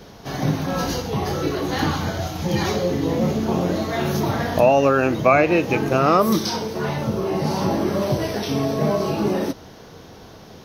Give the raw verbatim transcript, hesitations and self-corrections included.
All are invited to come.